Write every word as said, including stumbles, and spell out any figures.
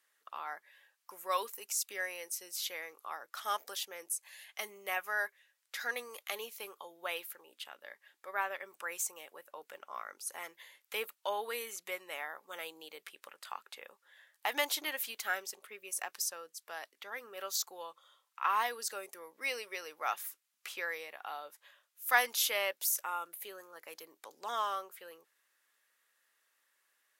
our growth experiences, sharing our accomplishments, and never turning anything away from each other, but rather embracing it with open arms. And they've always been there when I needed people to talk to. I've mentioned it a few times in previous episodes, but during middle school, I was going through a really, really rough period of friendships, um, feeling like I didn't belong, feeling